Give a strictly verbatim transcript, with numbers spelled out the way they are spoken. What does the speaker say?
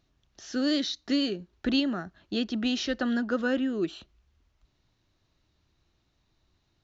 слышь ты прима я тебе еще там наговорюсь